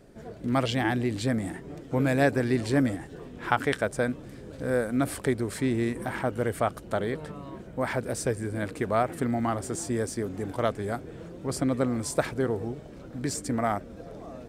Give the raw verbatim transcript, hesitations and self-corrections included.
مرجعا للجميع وملاذا للجميع. حقيقة نفقد فيه أحد رفاق الطريق وأحد أساتذتنا الكبار في الممارسة السياسية والديمقراطية، وسنظل نستحضره باستمرار.